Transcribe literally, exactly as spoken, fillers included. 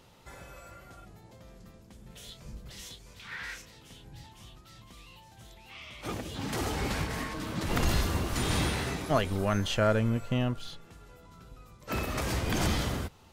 Like one-shotting the camps.